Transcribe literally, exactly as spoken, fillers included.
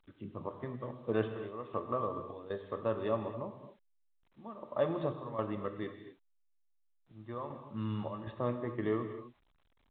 el quince por ciento, pero es peligroso, claro, lo puedes perder, digamos, ¿no? Bueno, hay muchas formas de invertir. Yo, mm, honestamente, creo